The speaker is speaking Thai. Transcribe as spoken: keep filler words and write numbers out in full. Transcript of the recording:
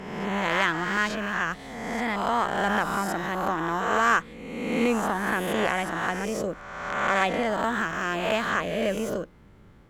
หลายอย่างมากๆใช่ไหมคะฉะนั้นก็ลำดับความสำคัญก่อนเนาะว่าหนึ่ง สอง สาม สี่อะไรสำคัญมากที่สุดอะไรที่เราจะต้องหาทางแก้ไขให้เร็วที่สุด